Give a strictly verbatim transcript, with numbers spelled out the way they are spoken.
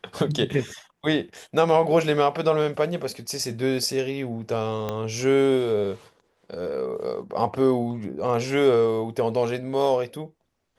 Ok. Oui. Non, mais en gros, je les mets un peu dans le même panier parce que tu sais, c'est deux séries où t'as un jeu euh, euh, un peu où un jeu euh, où t'es en danger de mort et tout.